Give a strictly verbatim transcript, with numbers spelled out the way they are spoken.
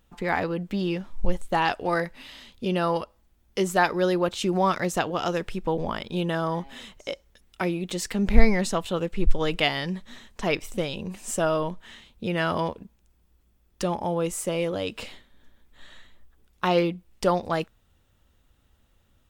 happier I would be with that, or, you know, is that really what you want, or is that what other people want, you know? It, are you just comparing yourself to other people again, type thing? So, you know, don't always say, like, I don't like